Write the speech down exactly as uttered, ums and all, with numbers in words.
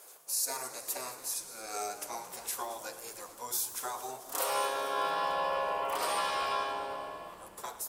Center detect uh, tone control that either boosts treble or cuts